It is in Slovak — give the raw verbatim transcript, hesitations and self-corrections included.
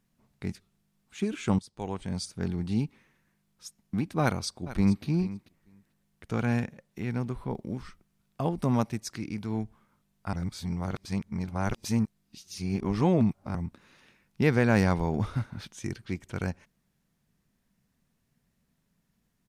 keď v širšom spoločenstve ľudí vytvára skupinky, ktoré jednoducho už automaticky idú je veľa javov v cirkvi, ktoré